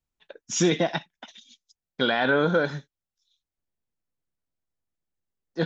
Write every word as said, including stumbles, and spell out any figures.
Sí, claro.